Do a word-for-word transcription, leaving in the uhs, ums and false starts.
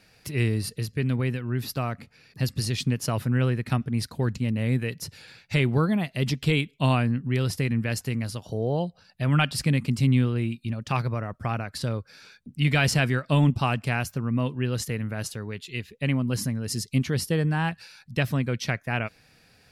is has been the way that Roofstock has positioned itself, and really the company's core D N A, that, hey, we're going to educate on real estate investing as a whole, and we're not just going to continually, you know, talk about our product. So you guys have your own podcast, The Remote Real Estate Investor, which if anyone listening to this is interested in that, definitely go check that out.